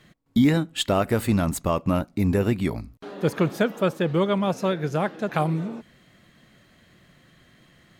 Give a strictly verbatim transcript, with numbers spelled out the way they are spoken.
Ihr starker Finanzpartner in der Region. Das Konzept, was der Bürgermeister gesagt hat, kam